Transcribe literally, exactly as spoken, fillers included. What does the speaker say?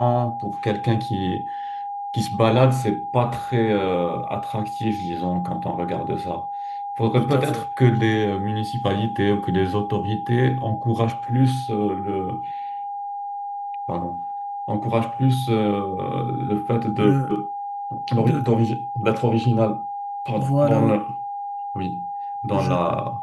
pour quelqu'un qui, qui se balade, c'est pas très euh, attractif, disons, quand on regarde ça. Il faudrait Tout à fait. peut-être que des euh, municipalités ou que des autorités encouragent plus euh, le, pardon, encouragent plus euh, le fait de, Le, d'ori- de, d'origi- d'être original, pardon, dans voilà, le, oui, dans je, la